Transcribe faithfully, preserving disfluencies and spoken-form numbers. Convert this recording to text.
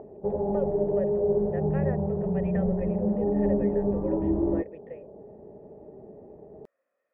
ಮುಂದುವರೆದು ನಕಾರಾತ್ಮಕ ಪರಿಣಾಮಗಳಿರೋ ನಿರ್ಧಾರಗಳನ್ನ ತಗೊಳ್ಳೋಕೆ ಶುರು ಮಾಡಿಬಿಟ್ರೆ